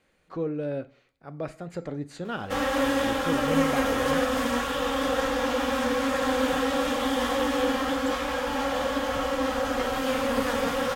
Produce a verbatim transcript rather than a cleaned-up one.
col abbastanza tradizionale.